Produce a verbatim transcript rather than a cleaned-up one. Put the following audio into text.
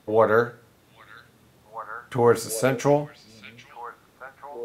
water, water, water towards the central,